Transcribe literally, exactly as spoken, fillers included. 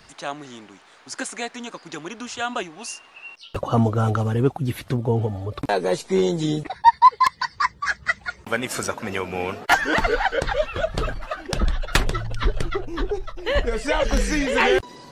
icyamuhinduye uziko asigaye atinyuka kujya muri dushe yambaye ubusa kwa muganga barebe kugifite ubwonko mu mutwe agashwingi banifuza kumenya umuntu